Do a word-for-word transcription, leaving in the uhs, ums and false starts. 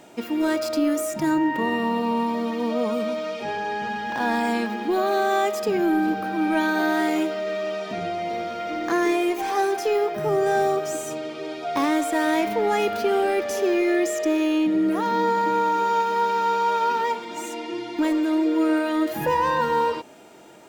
I've watched you stumble, I've watched you cry, I've held you close as I've wiped your tear-stained eyes. When the world fell